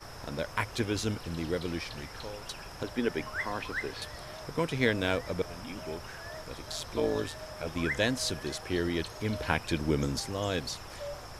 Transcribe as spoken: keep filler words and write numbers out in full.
and their activism in the revolutionary cause has been a big part of this. We're going to hear now about a new book that explores how the events of this period impacted women's lives.